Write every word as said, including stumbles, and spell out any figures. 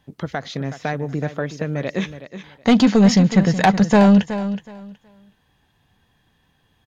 Perfectionist. I will be the first to admit it. Thank you for listening to this episode.